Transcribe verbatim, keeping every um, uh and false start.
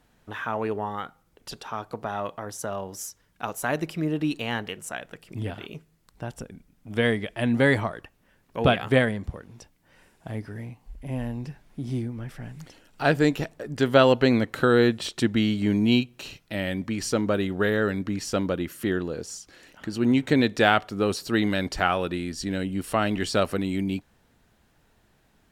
how we want to talk about ourselves outside the community and inside the community. Yeah, that's a very good and very hard, oh, but yeah. very important. I agree. And you, my friend? I think developing the courage to be unique and be somebody rare and be somebody fearless. Because when you can adapt those three mentalities, you know, you find yourself in a unique